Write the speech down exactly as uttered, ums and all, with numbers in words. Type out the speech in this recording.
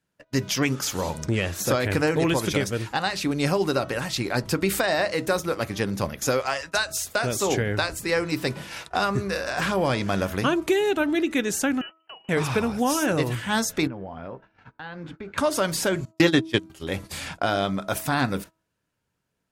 the drink's wrong. Yes, so okay. I can only apologise. And actually, when you hold it up, it actually, uh, to be fair, it does look like a gin and tonic. So uh, that's that's, that's all. True. That's the only thing. Um, uh, how are you, my lovely? I'm good. I'm really good. It's so nice here. It's oh, been a while. It has been a while, and because I'm so diligently um, a fan of